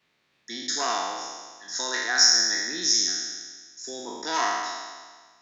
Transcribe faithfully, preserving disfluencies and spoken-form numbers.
B twelve, and folic acid and magnesium form a bond